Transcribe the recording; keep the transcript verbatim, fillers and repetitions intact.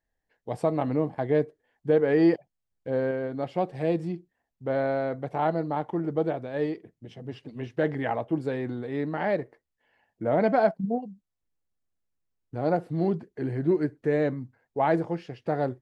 واصنع منهم حاجات. ده يبقى ايه؟ آه نشاط هادي، ب- بتعامل معاه كل بضع دقايق، مش مش مش بجري على طول زي الايه المعارك. لو انا بقى في مود لو انا في مود الهدوء التام وعايز اخش اشتغل،